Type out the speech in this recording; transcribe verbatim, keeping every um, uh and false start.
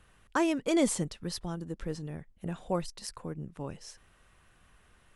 "I am innocent," responded the prisoner in a hoarse, discordant voice.